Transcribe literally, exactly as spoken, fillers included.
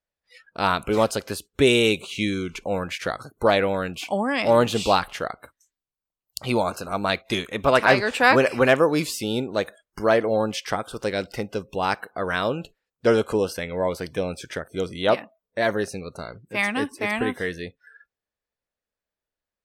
Uh, but he wants like this big, huge orange truck, like bright orange, orange, orange and black truck. He wants it. I'm like, dude, but like, Tiger I, truck? When, whenever we've seen like bright orange trucks with like a tint of black around, they're the coolest thing. And we're always like, Dylan's your truck. He goes, yep, yeah. every single time. Fair it's, enough. It's, fair it's enough. Pretty crazy.